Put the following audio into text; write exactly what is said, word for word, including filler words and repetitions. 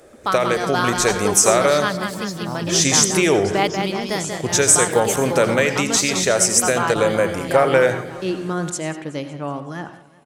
tale publice din țară și știu cu ce se confruntă medicii și asistentele medicale